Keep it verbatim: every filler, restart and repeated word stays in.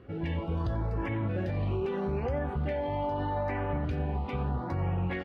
But he is there.